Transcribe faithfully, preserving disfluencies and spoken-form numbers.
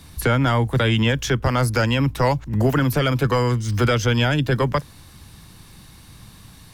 na Ukrainie. Czy pana zdaniem to głównym celem tego wydarzenia i tego